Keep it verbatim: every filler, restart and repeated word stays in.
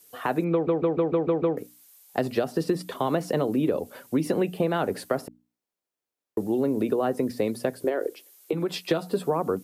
having the, the, the, the, the, the, the as Justices Thomas and Alito recently came out expressing a ruling legalizing same-sex marriage, in which Justice Roberts